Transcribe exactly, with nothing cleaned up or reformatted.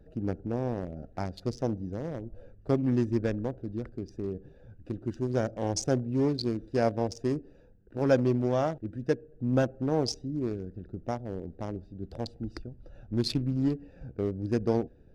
qui maintenant a soixante-dix ans, comme les événements, on peut dire que c'est quelque chose en symbiose qui a avancé pour la mémoire. Et peut-être maintenant aussi, quelque part, on parle aussi de transmission. Monsieur Billier, vous êtes dans